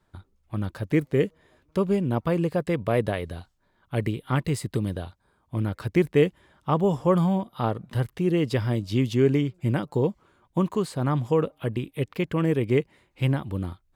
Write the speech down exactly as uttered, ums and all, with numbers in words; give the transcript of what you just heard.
ᱚᱱᱟ ᱠᱷᱟᱹᱛᱤᱨ ᱛᱮ ᱛᱚᱵᱮ ᱱᱟᱯᱟᱭ ᱞᱮᱠᱟᱛᱮ ᱵᱟᱭ ᱫᱟᱜ ᱮᱫᱟ, ᱟᱹᱰᱤ ᱟᱸᱴᱮ ᱥᱤᱛᱩᱝ ᱮᱫᱟ᱾ ᱚᱱᱟ ᱠᱷᱟᱹᱛᱤᱨ ᱛᱮ ᱟᱵᱚ ᱦᱚᱲ ᱦᱚᱸ ᱟᱨ ᱫᱷᱟᱹᱨᱛᱤ ᱨᱮ ᱡᱟᱦᱟᱸᱭ ᱡᱤᱵᱽᱡᱤᱭᱟᱹᱞᱤ ᱦᱮᱱᱟᱜ ᱠᱚ ᱩᱱᱠᱩ ᱥᱟᱱᱟᱢ ᱦᱚᱲ ᱟᱹᱰᱤ ᱮᱴᱠᱮᱴᱚᱬᱮ ᱨᱮᱜᱮ ᱦᱮᱱᱟᱜ ᱵᱚᱱᱟ᱾